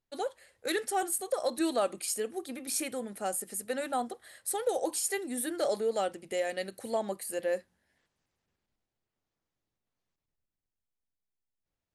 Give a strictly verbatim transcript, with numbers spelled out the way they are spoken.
Ölüm tanrısına da adıyorlar bu kişileri. Bu gibi bir şeydi onun felsefesi. Ben öyle anladım. Sonra da o, o kişilerin yüzünü de alıyorlardı bir de yani hani kullanmak üzere.